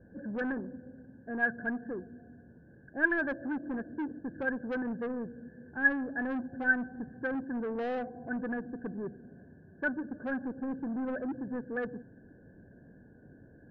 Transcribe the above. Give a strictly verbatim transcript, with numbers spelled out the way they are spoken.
women in our country. Earlier this week, in a speech to Scottish Women's Aid, I announced plans to strengthen the law on domestic abuse. Subject to consultation, we will introduce legislation